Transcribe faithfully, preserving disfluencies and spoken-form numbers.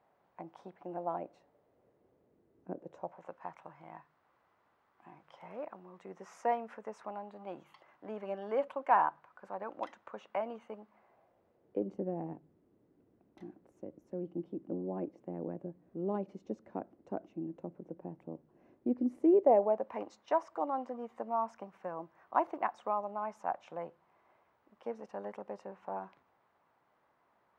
and keeping the light at the top of the petal here. Okay, and we'll do the same for this one underneath, leaving a little gap because I don't want to push anything into there. That's it, so we can keep the white there where the light is just cut, touching the top of the petal. You can see there where the paint's just gone underneath the masking film. I think that's rather nice, actually. It gives it a little bit of uh,